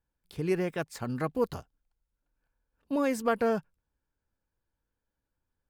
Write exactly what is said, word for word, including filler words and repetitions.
खेलिरहेका छन् र पो त। म यसबाट